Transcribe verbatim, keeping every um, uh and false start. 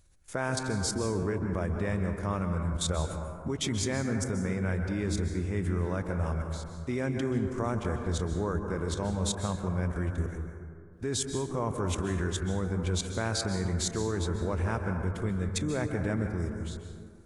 Fast and Slow, written by Daniel Kahneman himself, which examines the main ideas of behavioral economics. The Undoing Project is a work that is almost complementary to it. This book offers readers more than just fascinating stories of what happened between the two academic leaders.